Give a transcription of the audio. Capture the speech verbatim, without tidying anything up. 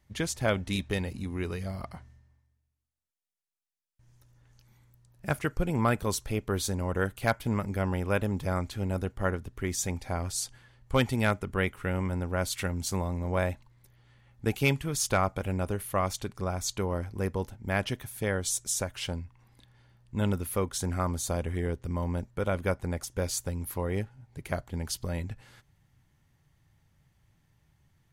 just how deep in it you really are. After putting Michael's papers in order, Captain Montgomery led him down to another part of the precinct house, pointing out the break room and the restrooms along the way. They came to a stop at another frosted glass door labeled Magic Affairs Section. "None of the folks in homicide are here at the moment, but I've got the next best thing for you," the captain explained.